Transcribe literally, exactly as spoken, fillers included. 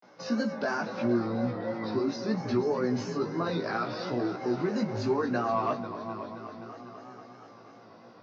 To the bathroom, close the door and slip my asshole over the doorknob.